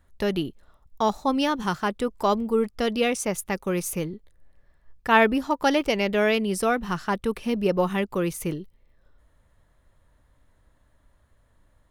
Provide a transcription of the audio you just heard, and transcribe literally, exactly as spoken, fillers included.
দি অসমীয়া ভাষাটোক কম গুৰুত্ব দিয়াৰ চেষ্টা কৰিছিল, কাৰ্বিসকলে তেনেদৰে নিজৰ ভাষাটোকহে ব্যৱহাৰ কৰিছিল।